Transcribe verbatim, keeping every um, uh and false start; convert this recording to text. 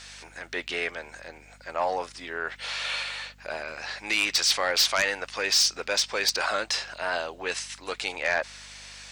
and big game and, and, and all of your uh, needs as far as finding the place, the best place to hunt, uh, with looking at